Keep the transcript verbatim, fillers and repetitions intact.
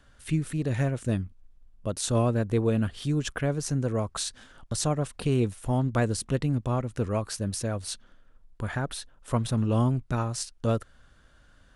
few feet ahead of them, but saw that they were in a huge crevice in the rocks, a sort of cave formed by the splitting apart of the rocks themselves, perhaps from some long past earth.